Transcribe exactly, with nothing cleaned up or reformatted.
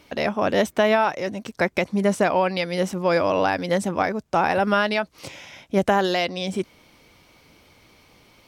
A D H D:stä ja jotenkin kaikkea, että mitä se on ja mitä se voi olla ja miten se vaikuttaa elämään ja, ja tälleen, niin sitten